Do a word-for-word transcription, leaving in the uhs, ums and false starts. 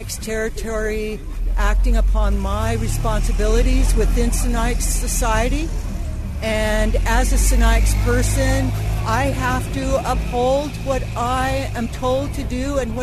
Territory, acting upon my responsibilities within Sinixt society, and as a Sinixt person, I have to uphold what I am told to do and what